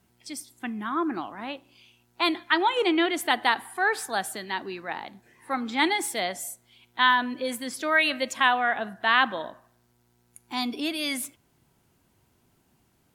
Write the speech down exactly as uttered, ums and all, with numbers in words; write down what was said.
Just phenomenal, right? And I want you to notice that that first lesson that we read from Genesis um, is the story of the Tower of Babel. And it is